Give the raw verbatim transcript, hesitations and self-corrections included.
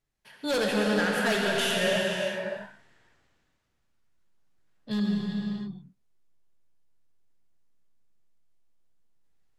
饿的时候就拿出来一个吃。嗯。